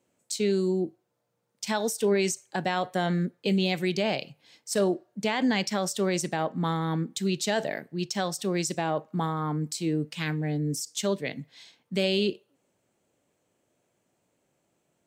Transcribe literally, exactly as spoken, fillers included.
to tell stories about them in the everyday. So Dad and I tell stories about mom to each other. We tell stories about mom to Cameron's children. They